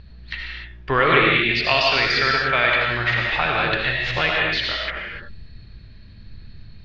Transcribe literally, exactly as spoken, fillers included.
Brody is also a certified commercial pilot and flight instructor.